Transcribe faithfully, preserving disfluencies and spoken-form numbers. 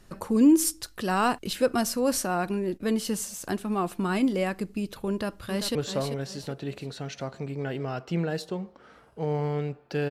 Kunst, klar, ich würde mal so sagen, wenn ich es einfach mal auf mein Lehrgebiet runterbreche. Ich muss sagen, es ist natürlich gegen so einen starken Gegner immer eine Teamleistung und äh,